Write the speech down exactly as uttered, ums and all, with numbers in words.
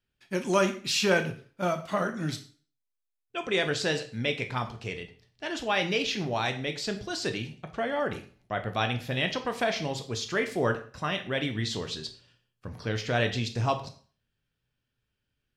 at Lightshed uh, Partners. Nobody ever says make it complicated. That is why Nationwide makes simplicity a priority by providing financial professionals with straightforward, client-ready resources. From clear strategies to help